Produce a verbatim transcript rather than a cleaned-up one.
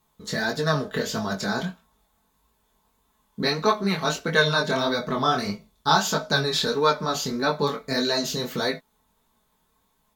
છે આજના મુખ્ય સમાચાર. બેંકોકની હોસ્પિટલના જણાવ્યા પ્રમાણે આ સપ્તાહની શરૂઆતમાં સિંગાપોર એરલાઇન્સની ફ્લાઇટ